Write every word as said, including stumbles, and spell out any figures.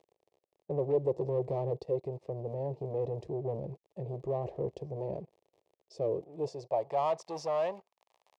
And the rib that the Lord God had taken from the man he made into a woman, and he brought her to the man. So this is by God's design.